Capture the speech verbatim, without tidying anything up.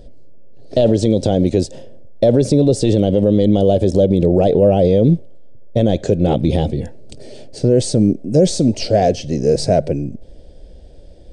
every single time, because every single decision I've ever made in my life has led me to right where I am, and I could not be happier. So there's some there's some tragedy that's happened